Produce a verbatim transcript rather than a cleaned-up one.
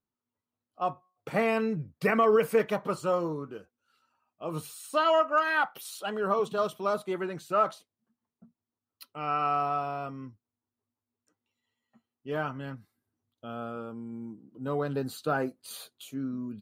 a pandemorific episode of Sour Graps. I'm your host, Alex Pulaski. Everything sucks. Um, yeah, man. Um, no end in sight to